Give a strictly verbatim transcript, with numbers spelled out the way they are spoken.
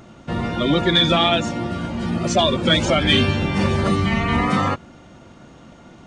The look in his eyes, that's all the thanks I need.